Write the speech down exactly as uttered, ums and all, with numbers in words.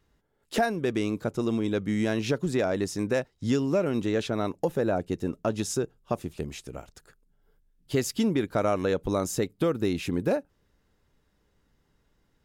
Ken bebeğin katılımıyla büyüyen Jacuzzi ailesinde yıllar önce yaşanan o felaketin acısı hafiflemiştir artık. Keskin bir kararla yapılan sektör değişimi de